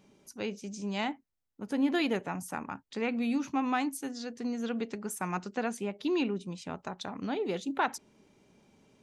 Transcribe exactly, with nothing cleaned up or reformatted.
w swojej dziedzinie, no to nie dojdę tam sama. Czyli jakby już mam mindset, że to nie zrobię tego sama. To teraz jakimi ludźmi się otaczam? No i wiesz, i patrz.